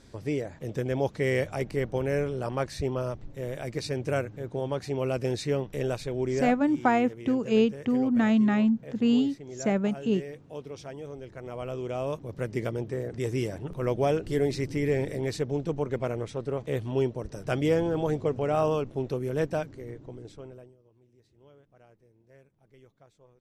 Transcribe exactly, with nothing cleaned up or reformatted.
Buenos días. Entendemos que hay que poner la máxima, eh, hay que centrar eh, como máximo la atención en la seguridad. seven five two eight two nine nine three seven eight. Otros años donde el carnaval ha durado pues prácticamente diez días, ¿no? Con lo cual quiero insistir en, en ese punto porque para nosotros es muy importante. También hemos incorporado el punto violeta que comenzó en el año dos mil diecinueve para atender aquellos casos